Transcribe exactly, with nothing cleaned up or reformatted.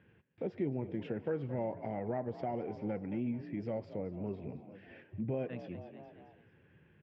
Let's get one thing straight. First of all, uh, Robert Saleh is Lebanese. He's also a Muslim. But Thank you.